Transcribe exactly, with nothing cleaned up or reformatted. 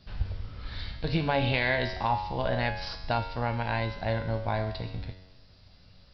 Okay, my hair is awful and I have stuff around my eyes. I don't know why we're taking pictures.